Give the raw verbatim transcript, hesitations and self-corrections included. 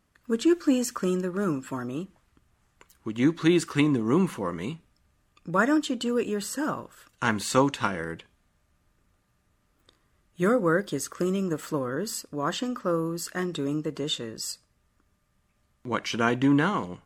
Would you please clean the room for me? Would you please clean the room for me? Why don't you do it yourself? I'm so tired. Your work is cleaning the floors, washing clothes, and doing the dishes. What should I do now?